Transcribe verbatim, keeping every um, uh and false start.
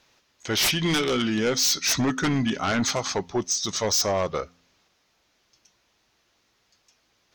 Verschiedene Reliefs schmücken die einfach verputzte Fassade.